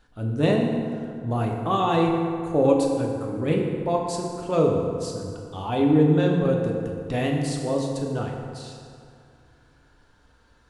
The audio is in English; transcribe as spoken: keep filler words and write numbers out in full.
And then my eye caught a great box of clothes, and I remembered that the dance was tonight.